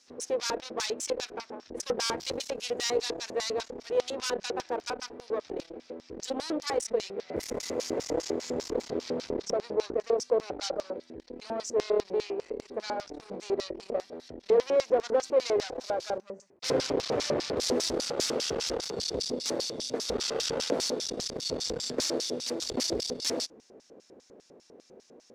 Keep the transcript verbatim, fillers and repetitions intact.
उसके बाद वो बाइक से करता था, इसको डांटने भी से गिर जाएगा कर जाएगा, और यही मानता था, करता था खूब अपने, जुनून था इसको एक। सभी बोलते थे उसको रोका करो, क्यों उसे भी इतना छूट दी रहती है, फिर भी जबरदस्ती ले जाता था करने से।